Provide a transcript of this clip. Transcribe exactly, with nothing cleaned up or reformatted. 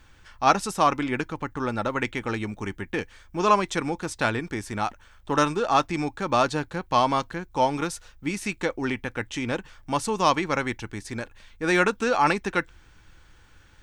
அரசு சார்பில் எடுக்கப்பட்டுள்ள நடவடிக்கைகளையும் குறிப்பிட்டு முதலமைச்சர் மு க ஸ்டாலின் பேசினார். தொடர்ந்து அதிமுக, பாஜக, பாமக, காங்கிரஸ், விசிக உள்ளிட்ட கட்சியினர் மசோதாவை வரவேற்று பேசினர். இதையடுத்து அனைத்து கட்சி